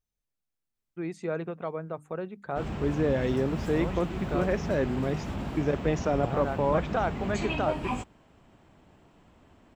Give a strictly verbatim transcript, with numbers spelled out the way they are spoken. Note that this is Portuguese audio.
Tudo isso e olha que eu trabalho da fora de casa. Pois é, aí eu não sei Longe quanto de que tu casa. recebe, mas se quiser pensar na Caraca, mas proposta. tá, como é que tá?